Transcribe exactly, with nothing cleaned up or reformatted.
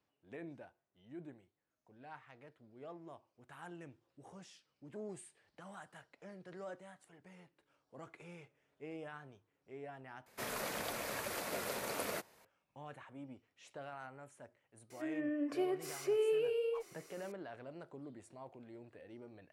ليندا، يوديمي، كلها حاجات ويلا وتعلم وخش ودوس، ده وقتك. انت دلوقتي قاعد في البيت وراك ايه؟ ايه يعني؟ ايه يعني عت... اقعد يا حبيبي اشتغل على نفسك اسبوعين ونيجي على نفسنا. ده الكلام اللي اغلبنا كله بيسمعه كل يوم تقريبا من